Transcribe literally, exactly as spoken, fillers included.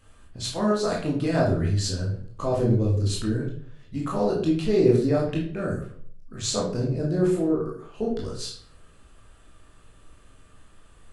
As far as I can gather, he said, coughing above the spirit, you call it decay of the optic nerve, or something, and therefore hopeless.